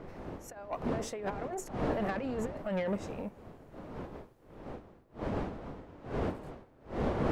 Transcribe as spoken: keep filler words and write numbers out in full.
So I'm going to show you how to install it and how to use it on your machine.